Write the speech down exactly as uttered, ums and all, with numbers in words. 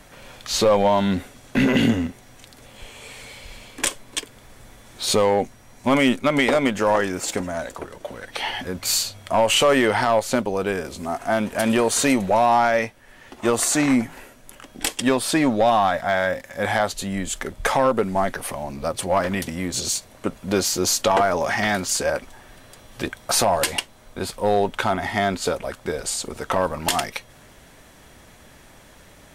So um so let me let me let me draw you the schematic real quick. It's I'll show you how simple it is, and I, and, and you'll see why you'll see you'll see why I, it has to use a carbon microphone. That's why I need to use this this, this style of handset. The, sorry, this old kind of handset like this with a carbon mic.